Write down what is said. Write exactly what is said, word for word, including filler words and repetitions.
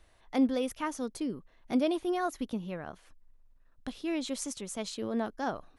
and Blaze Castle too, and anything else we can hear of. But here is your sister says she will not go.